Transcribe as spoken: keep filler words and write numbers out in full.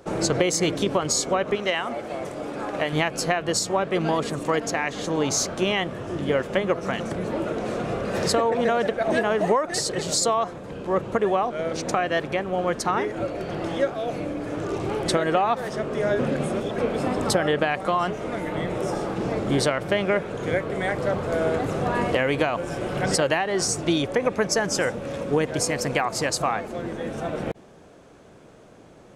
So basically keep on swiping down, and you have to have this swiping motion for it to actually scan your fingerprint. So, you know, it, you know, it works, as you saw, worked pretty well. Let's try that again one more time. Turn it off, turn it back on, use our finger. There we go. So that is the fingerprint sensor with the Samsung Galaxy S five.